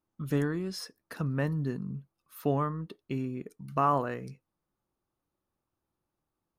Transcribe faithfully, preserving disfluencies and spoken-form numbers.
Various kommenden formed a "ballet".